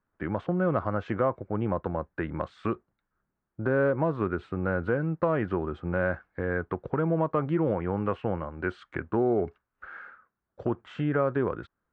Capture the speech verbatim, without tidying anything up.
っていう、まあ、そんなような話がここにまとまっています。で、まずですね、全体像ですね。えっと、これもまた議論を呼んだそうなんですけど、こちらではです